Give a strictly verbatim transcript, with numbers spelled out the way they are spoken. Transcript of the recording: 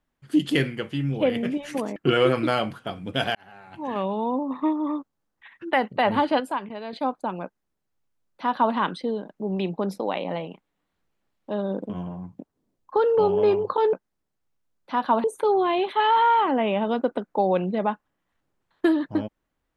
พี่เคนกับพี่หมวย เห็นพี่หมวย แล้วก็ทำหน้าขำๆ โอ้โหแต่แต่ถ้าฉันสั่งฉันจะชอบสั่งแบบถ้าเขาถามชื่อบุ๋มบิ๋มคนสวยอะไรเงี้ยเอออ๋อคุณอ๋อบุ๋มบิ๋มคนถ้าเขาสวยค่ะอะไรเงี้ยเขาก็จะตะโกนใช่ปะ อ๋อ